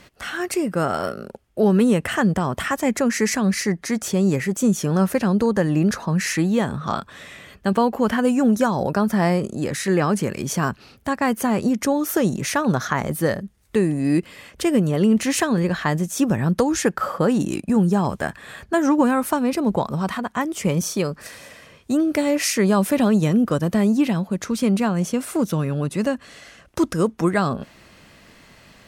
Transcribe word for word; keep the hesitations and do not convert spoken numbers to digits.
它这个我们也看到它在正式上市之前也是进行了非常多的临床实验哈。那包括它的用药，我刚才也是了解了一下，大概在一周岁以上的孩子，对于这个年龄之上的这个孩子基本上都是可以用药的。那如果要是范围这么广的话，它的安全性应该是要非常严格的，但依然会出现这样的一些副作用，我觉得不得不让